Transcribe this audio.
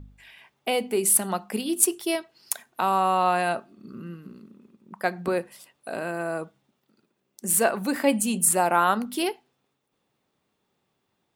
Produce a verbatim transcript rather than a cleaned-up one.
этой самокритики как бы выходить за рамки